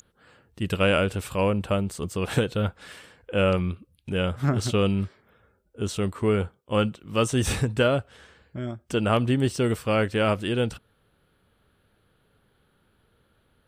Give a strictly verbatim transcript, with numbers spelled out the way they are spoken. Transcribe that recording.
die drei alte Frauen tanzt und so weiter. Ähm, ja, ist schon, ist schon cool. Und was ich da, ja. dann haben die mich so gefragt, ja, habt ihr denn